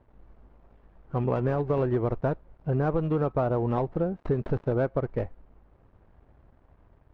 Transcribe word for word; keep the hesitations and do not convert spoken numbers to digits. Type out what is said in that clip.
Amb l'anhel de la llibertat, anaven d'una part a una altra sense saber per què.